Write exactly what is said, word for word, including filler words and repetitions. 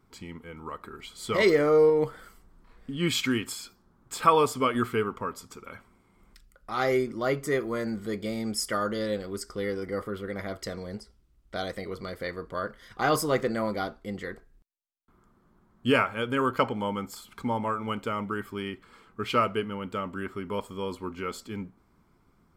team in Rutgers. So, Heyo. U Streets, tell us about your favorite parts of today. I liked it when the game started and it was clear the Gophers were going to have ten wins. That, I think, was my favorite part. I also like that no one got injured. Yeah, and there were a couple moments. Kamal Martin went down briefly. Rashad Bateman went down briefly. Both of those were just in